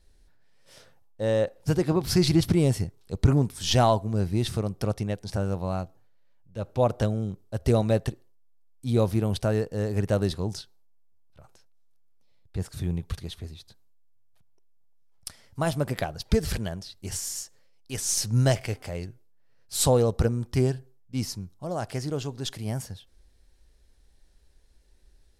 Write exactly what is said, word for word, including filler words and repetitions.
Uh, portanto, acabou por ser gira a experiência. Eu pergunto-vos, já alguma vez foram de trotinete no estádio de Alvalade, da porta um até ao metro, e ouviram o estádio a gritar dois golos? Pronto. Penso que fui o único português que fez isto. Mais macacadas. Pedro Fernandes, esse, esse macaqueiro, só ele para me meter, disse-me: olha lá, queres ir ao jogo das crianças?